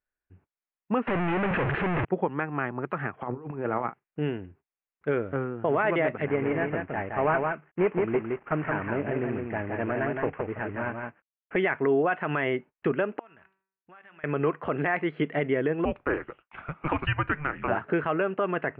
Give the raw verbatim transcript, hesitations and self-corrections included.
เมื่อเซนนี้มันเกิดขึ้นกับผู้คนมากมายมันก็ต้องหาความร่วมมือแล้วอ่ะอืมเออผมว่าไอเดียไอเดียนี้น่าสนใจเพราะว่านี่ผมลิสต์คำถามอันนึงเหมือนกันแต่มานั่งถกกับพิธานว่าคืออยากรู้ว่าทำไมจุดเริ่มต้นอ่ะว่าทำไมมนุษย์คนแรกที่คิดไอเดียเรื่องโลกแตกเขาคิดมาจากไหนล่ะคือเขาเริ่มต้นมาจาก